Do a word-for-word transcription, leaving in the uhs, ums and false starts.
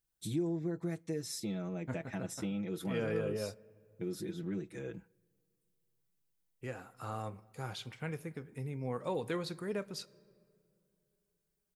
you'll regret this, you know, like that kind of scene. It was one yeah, of those. Yeah, yeah. It was, it was really good. Yeah. Um, gosh, I'm trying to think of any more. Oh, there was a great episode